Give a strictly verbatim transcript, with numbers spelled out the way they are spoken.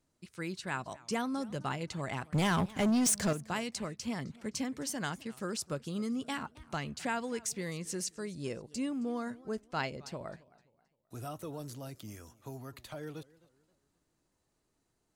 free travel. Download the Viator app now and use code Viator ten for ten percent off your first booking in the app. Find travel experiences for you. Do more with Viator. Without the ones like you, who work tirelessly